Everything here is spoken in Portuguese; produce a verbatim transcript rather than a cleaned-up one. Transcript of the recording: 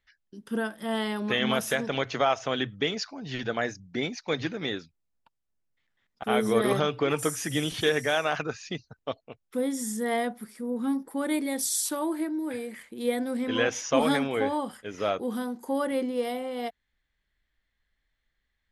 Pra- é uma, Tem uma uma certa fu- motivação ali bem escondida, mas bem escondida mesmo. Pois Agora o é. rancor eu não tô conseguindo enxergar nada assim. Pois é, porque o rancor ele é só o remoer e é no Ele é remoer. O só o remoer. rancor, o Exato. rancor ele é